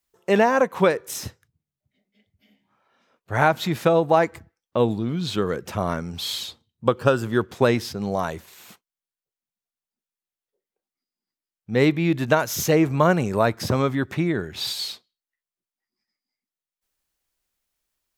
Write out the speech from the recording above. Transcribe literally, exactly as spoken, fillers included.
inadequate. Perhaps you felt like a loser at times because of your place in life. Maybe you did not save money like some of your peers.